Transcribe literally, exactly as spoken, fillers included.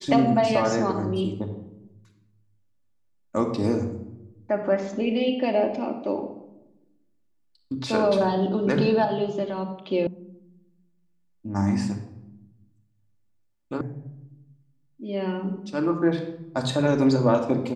तब जी मैं सारे एलिमेंट्स स्वामी। ठीक है। ओके। तपस्वी नहीं करा था तो तो अच्छा अच्छा। वैल देन उनकी वैल्यूज अडॉप्ट किए। नाइस है। या चलो फिर, अच्छा लगा तुमसे बात करके।